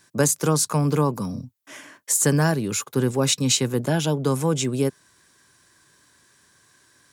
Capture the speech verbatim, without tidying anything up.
beztroską drogą. Scenariusz, który właśnie się wydarzał, dowodził je